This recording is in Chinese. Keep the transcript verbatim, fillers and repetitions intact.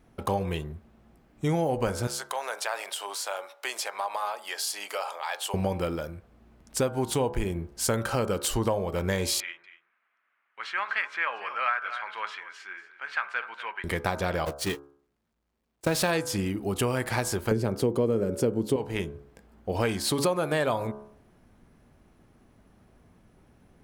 公民。因为我本身是工人家庭出身，并且妈妈也是一个很爱做梦的人，这部作品深刻地触动我的内心。我希望可以借由我热爱的创作形式，分享这部作品给大家了解。在下一集，我就会开始分享《做勾的人》这部作品，我会以书中的内容